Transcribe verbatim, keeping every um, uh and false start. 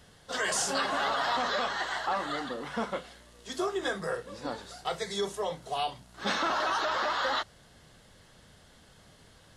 Chris. I don't remember. You don't remember? No, just... I think you're from Guam.